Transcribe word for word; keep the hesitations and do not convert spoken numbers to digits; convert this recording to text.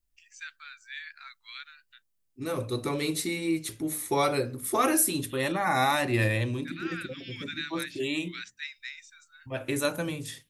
O que que você vai fazer agora? Não, totalmente, tipo, fora. Fora, assim, tipo, é na área, é muito É na, no interessante. Eu mundo, sempre né? Mas, tipo, gostei. as tendências, né? Mas- exatamente.